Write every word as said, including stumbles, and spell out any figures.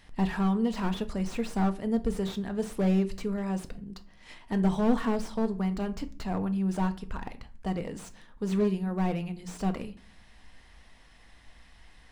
At home, Natasha placed herself in the position of a slave to her husband, and the whole household went on tiptoe when he was occupied, that is, was reading or writing in his study.